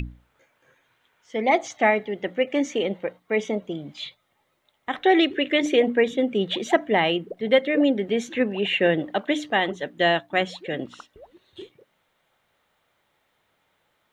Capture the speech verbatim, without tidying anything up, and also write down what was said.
So let's start with the frequency and per percentage. Actually, frequency and percentage is applied to determine the distribution of response of the questions.